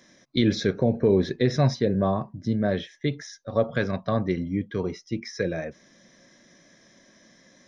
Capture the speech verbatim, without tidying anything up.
Il se compose essentiellement d'images fixes représentant des lieux touristiques célèbres.